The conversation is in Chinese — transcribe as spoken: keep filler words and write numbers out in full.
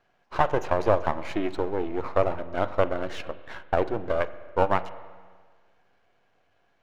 哈特乔教堂是一座位于荷兰南荷兰省莱顿的罗马